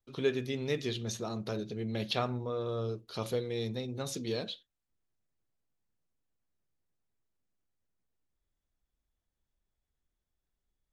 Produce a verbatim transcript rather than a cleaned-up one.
Kule dediğin nedir mesela Antalya'da? Bir mekan mı, kafe mi, ne, nasıl bir yer?